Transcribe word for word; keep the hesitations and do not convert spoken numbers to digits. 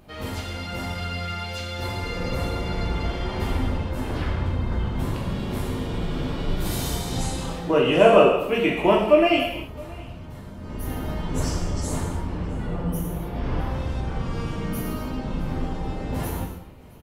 What, you have a freaking company?